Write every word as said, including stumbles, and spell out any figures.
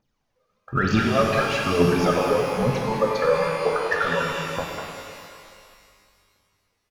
Regular cash flow is another much more material for economic profit.